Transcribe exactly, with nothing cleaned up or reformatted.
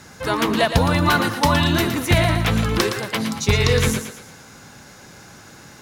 Там для пойманных вольных где выход через